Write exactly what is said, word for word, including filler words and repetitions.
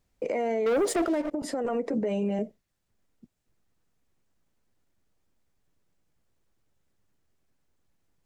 É, eu não sei como é que funciona muito bem, né?